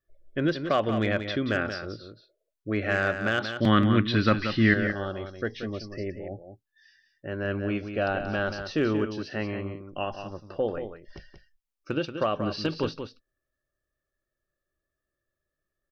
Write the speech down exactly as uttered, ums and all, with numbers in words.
In this problem we have two masses. We have mass one, which is up here on a frictionless table, and then we've got mass two, which is hanging off of a pulley. For this problem, the simplest